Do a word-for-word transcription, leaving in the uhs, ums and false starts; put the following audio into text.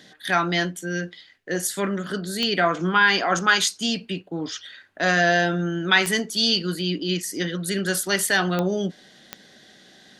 realmente, se formos reduzir aos mais, aos mais típicos, um, mais antigos, e, e reduzirmos a seleção a um